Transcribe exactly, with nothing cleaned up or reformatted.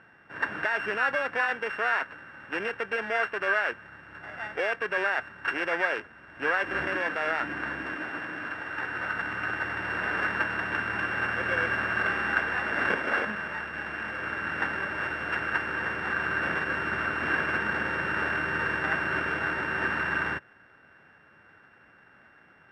Guys, you're not going to climb this rock. You need to be more to the right. Or to the left. Either way. You're right in the middle of the rock. Okay.